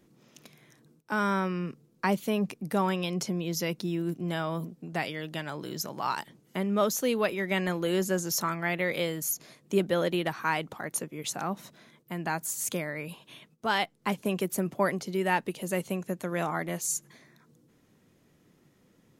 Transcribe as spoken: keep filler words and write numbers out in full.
Um, I think going into music, you know that you're going to lose a lot. And mostly what you're going to lose as a songwriter is the ability to hide parts of yourself. And that's scary. But I think it's important to do that because I think that the real artists